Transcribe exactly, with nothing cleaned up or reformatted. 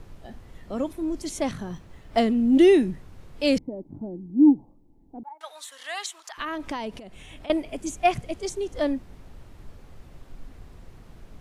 Waarop we moeten zeggen, en nu is het genoeg. Waarbij we onze reus moeten aankijken. En het is echt, het is niet een